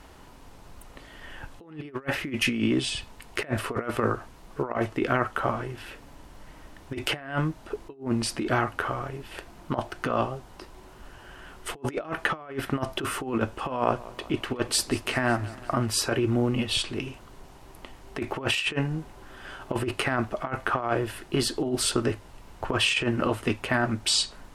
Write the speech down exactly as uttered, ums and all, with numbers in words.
Only refugees can forever write the archive. The camp owns the archive, not God. For the archive not to fall apart, it wets the camp unceremoniously. The question of a camp archive is also the question of the camp's